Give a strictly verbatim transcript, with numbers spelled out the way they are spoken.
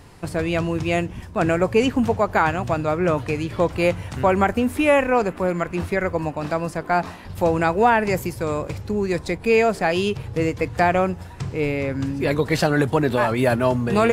No sabía muy bien, bueno, lo que dijo un poco acá, ¿no? Cuando habló, que dijo que fue al Martín Fierro, después del Martín Fierro, como contamos acá, fue a una guardia, se hizo estudios, chequeos, ahí le detectaron... Eh, sí, algo que ella no le pone todavía nombre. No le